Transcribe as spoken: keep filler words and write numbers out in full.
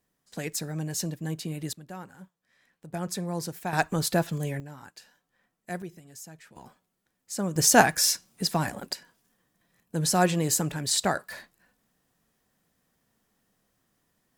Plates are reminiscent of nineteen eighties Madonna. The bouncing rolls of fat most definitely are not. Everything is sexual. Some of the sex is violent. The misogyny is sometimes stark.